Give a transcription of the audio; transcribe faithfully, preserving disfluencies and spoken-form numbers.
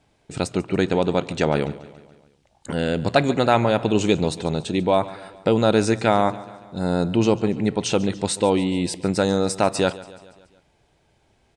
infrastrukturę i te ładowarki działają. Bo tak wyglądała moja podróż w jedną stronę, czyli była pełna ryzyka, dużo niepotrzebnych postoi, spędzania na stacjach.